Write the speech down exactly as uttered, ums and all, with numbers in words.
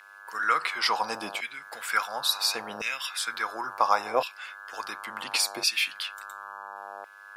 Colloques, journées d'études, conférences, séminaires se déroulent par ailleurs pour des publics spécifiques.